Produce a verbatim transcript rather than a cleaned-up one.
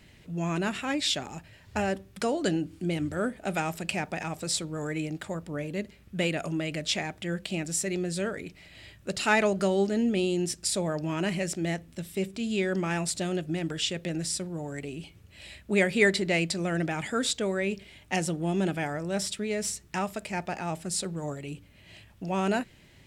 Juana Highshaw, a Golden member of Alpha Kappa Alpha Sorority Incorporated, Beta Omega Chapter, Kansas City, Missouri. The title Golden means Sora-Juana has met the fifty-year milestone of membership in the sorority. We are here today to learn about her story as a woman of our illustrious Alpha Kappa Alpha sorority. Juana,